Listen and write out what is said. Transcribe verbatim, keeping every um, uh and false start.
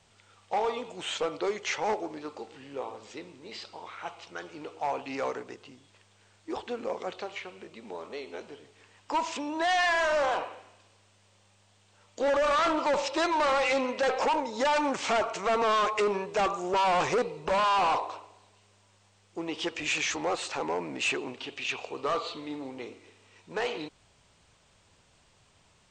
آه این گوسفندای چاق اومده گفت لازم نیست آه حتما این عالیا رو بدی، یه خود لاغرترش هم بدی مانعی نداره. گفت نه، قرآن گفته ما عندکم ینفد و ما عند الله باق. اونی که پیش شماست تمام میشه، اون که پیش خداست میمونه. من این